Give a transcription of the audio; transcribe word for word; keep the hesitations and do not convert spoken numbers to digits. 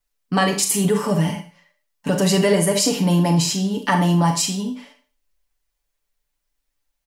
maličcí duchové, protože byli ze všech nejmenší a nejmladší,